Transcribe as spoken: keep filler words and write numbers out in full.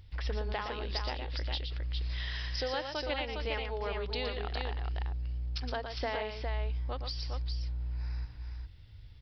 maximum value of static friction. So let's look at an example where we do know that. Let's say, whoops, whoops.